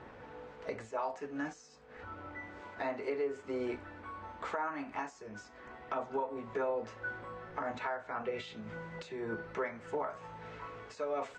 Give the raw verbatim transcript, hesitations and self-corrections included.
exaltedness, and it is the crowning essence of what we build our entire foundation to bring forth. So if